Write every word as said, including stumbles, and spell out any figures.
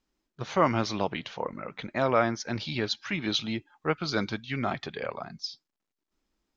The firm has lobbied for American Airlines and he has previously represented United Airlines.